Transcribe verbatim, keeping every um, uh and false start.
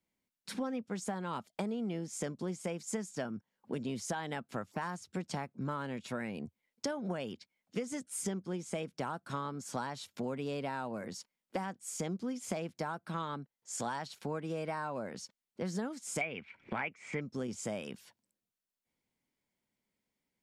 twenty percent off any new SimpliSafe system when you sign up for Fast Protect monitoring. Don't wait. Visit SimpliSafe.com slash 48 hours. That's SimpliSafe.com slash 48 hours. There's no safe like SimpliSafe.